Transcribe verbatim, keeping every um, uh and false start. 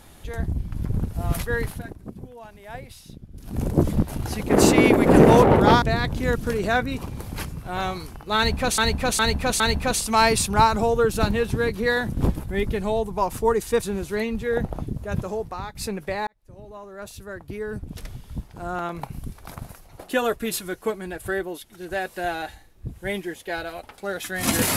Uh, very effective tool on the ice. As you can see, we can load the rod back here pretty heavy. Um, Lonnie, custom, Lonnie, custom, Lonnie, custom, Lonnie customized some rod holders on his rig here, where he can hold about forty-fifths in his Ranger. Got the whole box in the back to hold all the rest of our gear. Um, killer piece of equipment that Frabiel's, that uh, Ranger's got out, Polaris Ranger.